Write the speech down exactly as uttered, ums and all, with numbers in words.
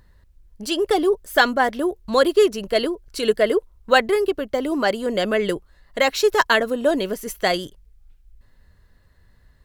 జింకలు, సంబార్లు, మొరిగే జింకలు, చిలుకలు, వడ్రంగి పిట్టలు మరియు నెమళ్లు రక్షిత అడవుల్లో నివసిస్తాయి.